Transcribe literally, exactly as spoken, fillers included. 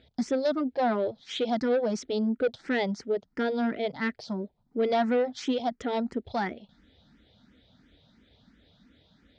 As a little girl, she had always been good friends with Gunnar and Axel whenever she had time to play.